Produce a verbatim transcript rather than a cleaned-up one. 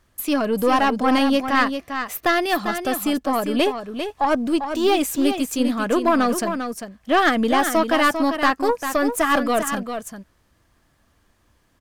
सिहरुद्वारा बनाइएका स्थानीय हस्तशिल्पहरूले अद्वितीय स्मृति चिन्हहरू बनाउँछन् र हामीलाई सकारात्मकताको सञ्चार गर्छन्।